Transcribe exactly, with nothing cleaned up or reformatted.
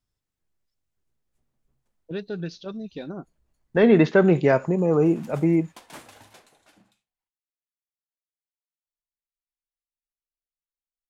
अरे तो डिस्टर्ब नहीं किया ना। नहीं नहीं, डिस्टर्ब नहीं किया आपने, मैं वही अभी।